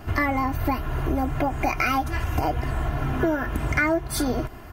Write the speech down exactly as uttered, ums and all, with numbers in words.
elephant, no porque I that no ouchie.